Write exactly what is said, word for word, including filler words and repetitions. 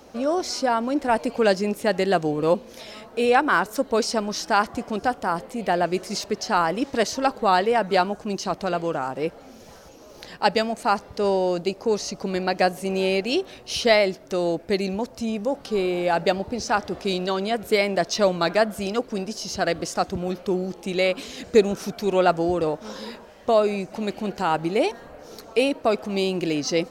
Io siamo entrati con l'Agenzia del Lavoro e a marzo poi siamo stati contattati dalla Vetri Speciali, presso la quale abbiamo cominciato a lavorare. Abbiamo fatto dei corsi come magazzinieri, scelto per il motivo che abbiamo pensato che in ogni azienda c'è un magazzino, quindi ci sarebbe stato molto utile per un futuro lavoro. Poi come contabile e poi come inglese.